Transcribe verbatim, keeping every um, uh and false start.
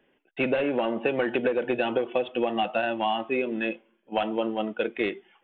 सीधा ही वन से मल्टीप्लाई करके, जहाँ पे फर्स्ट वन आता है वहां से ही हमने वन वन वन करके